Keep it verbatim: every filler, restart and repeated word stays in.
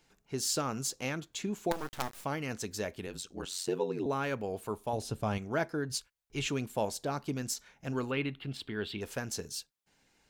His sons and two former top finance executives were civilly liable for falsifying records, issuing false documents, and related conspiracy offenses.